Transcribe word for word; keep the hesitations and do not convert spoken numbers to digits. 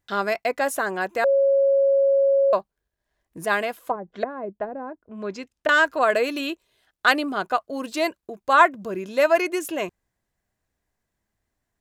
हांवें एका सांगात्याक जाणें फाटल्या आयताराक म्हजी तांक वाडयली आनी म्हाका उर्जेन उपाट भरिल्लेवरी दिसलें.